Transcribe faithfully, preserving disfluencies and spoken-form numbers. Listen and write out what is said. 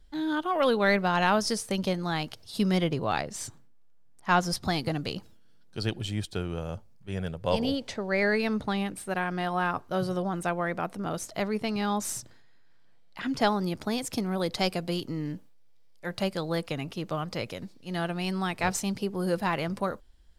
Uh, I don't really worry about it. I was just thinking, like, humidity-wise. How's this plant going to be? Because it was used to uh, being in a bubble. Any terrarium plants that I mail out, those are the ones I worry about the most. Everything else, I'm telling you, plants can really take a beating or take a licking and keep on ticking. You know what I mean? Like, I've seen people who have had import